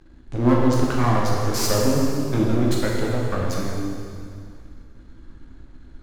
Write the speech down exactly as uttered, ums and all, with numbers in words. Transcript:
And what was the cause of this sudden and unexpected uprising?